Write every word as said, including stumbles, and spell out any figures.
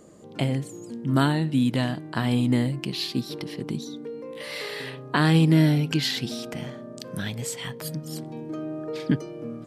es mal wieder eine Geschichte für dich. Eine Geschichte meines Herzens.